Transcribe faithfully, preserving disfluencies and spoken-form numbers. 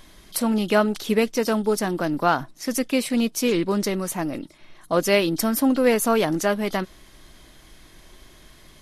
총리 겸 기획재정부 장관과 스즈키 슈니치 일본 재무상은 어제 인천 송도에서 양자회담